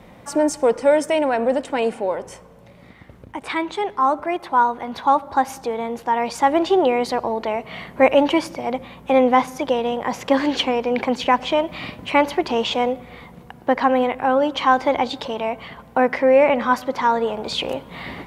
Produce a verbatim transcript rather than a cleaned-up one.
Announcements for Thursday, November the twenty-fourth. Attention all grade twelve and twelve plus students that are seventeen years or older who are interested in investigating a skill and trade in construction, transportation, becoming an early childhood educator, or a career in hospitality industry.